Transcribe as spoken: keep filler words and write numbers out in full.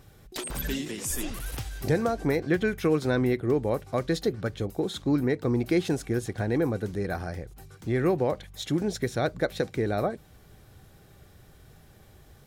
B B C. Denmark में little trolls नामी एक रोबोट ऑटिस्टिक बच्चों को स्कूल में कम्युनिकेशन स्किल सिखाने में मदद दे रहा है। ये रोबोट स्टूडेंट्स के साथ गपशप के अलावा